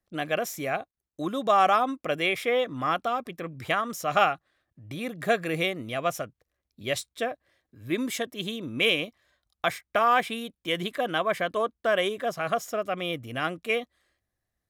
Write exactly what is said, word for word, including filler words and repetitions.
नगरस्य उलुबाराम् प्रदेशे मातापितृभ्यां सह दीर्घगृहे न्यवसत्, यश्च विंशतिः मे अष्टाशीत्यधिकनवशतोत्तरैकसहस्रतमे दिनाङ्के